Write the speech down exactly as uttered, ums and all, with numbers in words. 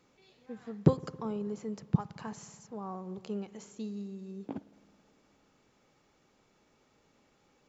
With a book, or you listen to podcasts while looking at the sea?